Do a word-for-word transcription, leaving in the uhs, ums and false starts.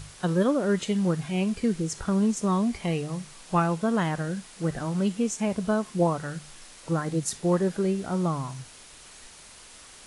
A little urchin would hang to his pony's long tail, while the latter, with only his head above water, glided sportively along.